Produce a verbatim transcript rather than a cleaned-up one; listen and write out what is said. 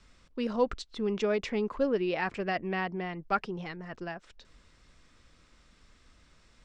We hoped to enjoy tranquility after that madman Buckingham had left.